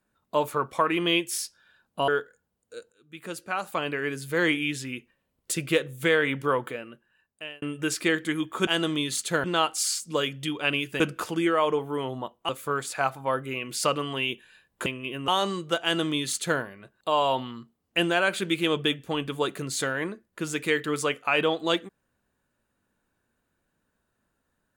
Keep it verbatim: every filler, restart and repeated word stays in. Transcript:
of her party mates. Uh, because Pathfinder, it is very easy to get very broken. And this character who could enemies turn, not like do anything, could clear out a room the first half of our game, suddenly in on the enemy's turn. Um, and that actually became a big point of like concern, because the character was like, I don't like